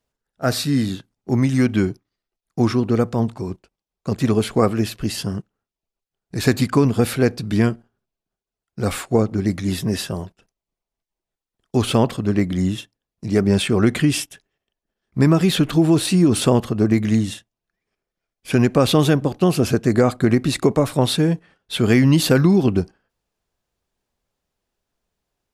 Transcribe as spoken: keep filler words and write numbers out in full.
assise au milieu d'eux, au jour de la Pentecôte, quand ils reçoivent l'Esprit Saint. Et cette icône reflète bien la foi de l'Église naissante. Au centre de l'Église, il y a bien sûr le Christ, mais Marie se trouve aussi au centre de l'Église. Ce n'est pas sans importance à cet égard que l'épiscopat français se réunisse à Lourdes